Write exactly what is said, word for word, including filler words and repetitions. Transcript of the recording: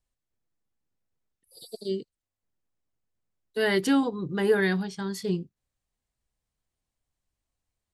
对对，就没有人会相信。